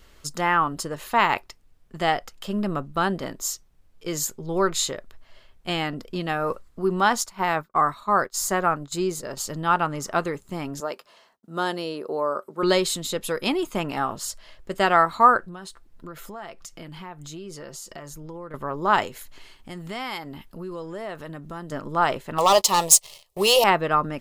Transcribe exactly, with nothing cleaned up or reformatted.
down to the fact that kingdom abundance is lordship. And, you know, we must have our hearts set on Jesus and not on these other things like money or relationships or anything else, but that our heart must reflect and have Jesus as Lord of our life. And then we will live an abundant life. And a lot of times we have it all mixed